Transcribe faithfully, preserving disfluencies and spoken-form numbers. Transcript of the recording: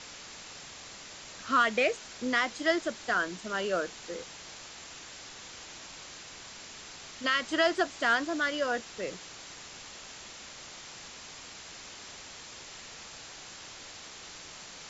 Hardest natural substance हमारी अर्थ पे, natural substance हमारी अर्थ पे।